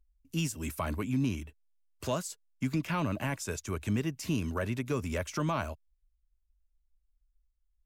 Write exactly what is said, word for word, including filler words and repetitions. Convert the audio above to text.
Easily find what you need. Plus, you can count on access to a committed team ready to go the extra mile